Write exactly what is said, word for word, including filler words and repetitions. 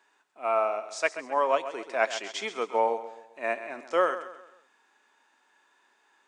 Uh, second, more likely to actually achieve the goal. And, and third,